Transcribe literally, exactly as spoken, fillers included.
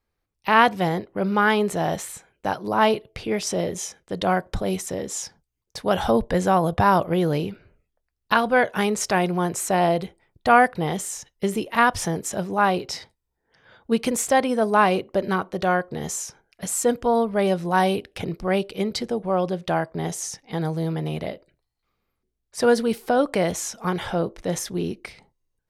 Advent reminds us that light pierces the dark places. It's what hope is all about, really. Albert Einstein once said, "Darkness is the absence of light." We can study the light, but not the darkness. A simple ray of light can break into the world of darkness and illuminate it. So as we focus on hope this week,